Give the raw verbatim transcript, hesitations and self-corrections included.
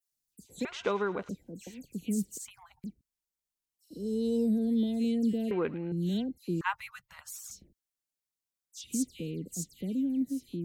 switched over with the ceiling. Oh, Hermione and Dottie would not be happy with this. She stayed a steady on her feet.